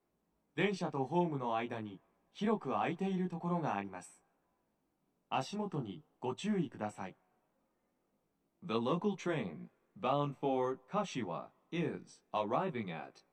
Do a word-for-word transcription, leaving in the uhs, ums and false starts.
電車とホームの間に広く空いているところがあります。足元にご注意ください。The local train bound for Kashiwa is arriving at